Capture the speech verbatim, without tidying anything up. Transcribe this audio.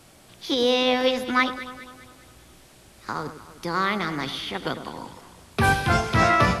Here is my... Oh, darn on the sugar bowl.